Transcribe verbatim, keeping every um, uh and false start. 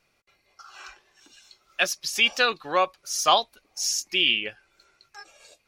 Esposito grew up Sault Ste.